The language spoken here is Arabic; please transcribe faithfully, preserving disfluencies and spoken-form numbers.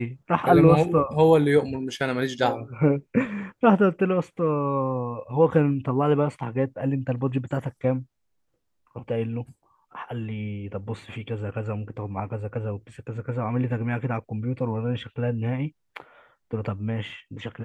راح قال له يا كلمه هو اسطى. هو اللي يؤمر مش انا، ماليش دعوه. رحت قلت له يا اسطى، هو كان مطلع لي بقى يا اسطى حاجات، قال لي انت البادجت بتاعتك كام؟ رحت قايل له. راح قال لي طب بص في كذا كذا، ممكن تاخد معاه كذا كذا وبيس كذا كذا، وعامل لي تجميع كده على الكمبيوتر وراني شكلها النهائي. قلت له طب ماشي، دي شكلها